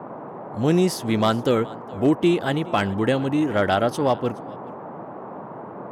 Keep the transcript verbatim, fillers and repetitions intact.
मनीस विमानतळ, बोटी आनी पाणबुडयां मदीं रडाराचो वापर